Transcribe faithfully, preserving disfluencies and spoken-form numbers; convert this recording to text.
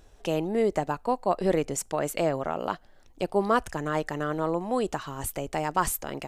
myytävä koko yritys pois eurolla, ja kun matkan aikana on ollut muita haasteita ja vastoinkäymisitä,